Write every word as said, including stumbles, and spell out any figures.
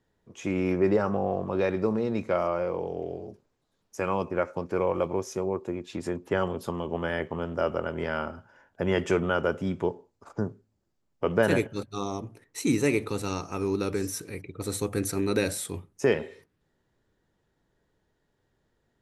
Ci vediamo magari domenica eh, o se no ti racconterò la prossima volta che ci sentiamo, insomma, com'è com'è andata la mia, la mia giornata tipo. Va Sai che bene? cosa? Sì, sai che cosa avevo da pensare, che cosa sto pensando adesso? Sì.